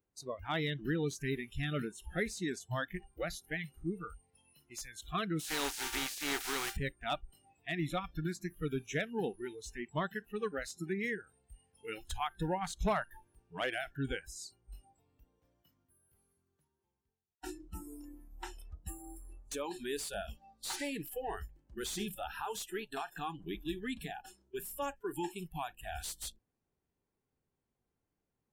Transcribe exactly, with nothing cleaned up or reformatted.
It's about high-end real estate in Canada's priciest market, West Vancouver. He says condo sales in B C have really picked up, and he's optimistic for the general real estate market for the rest of the year. We'll talk to Ross Clark right after this. Don't miss out. Stay informed. Receive the House Street dot com weekly recap with thought-provoking podcasts.